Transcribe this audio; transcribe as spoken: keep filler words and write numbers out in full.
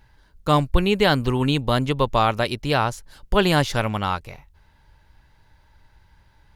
Company दे अंदरूनी बनज-बपार दा इतिहास भलेआं शर्मनाक ऐ।